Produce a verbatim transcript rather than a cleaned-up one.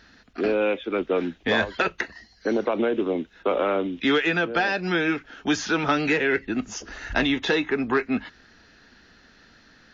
Yeah, I should have done. Yeah. In a bad mood with him. But, um, you were in a yeah. bad mood with some Hungarians, and you've taken Britain...